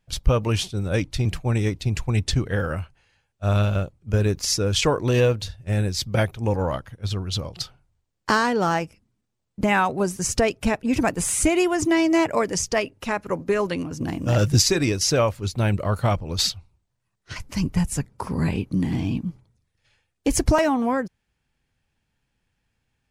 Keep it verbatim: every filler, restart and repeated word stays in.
was published in the eighteen twenty, eighteen twenty-two era. Uh, but it's uh, short-lived, and it's back to Little Rock as a result. I like, now, was the state cap, you're talking about the city was named that, or the state capitol building was named that? Uh, the city itself was named Arcopolis. I think that's a great name. It's a play on words.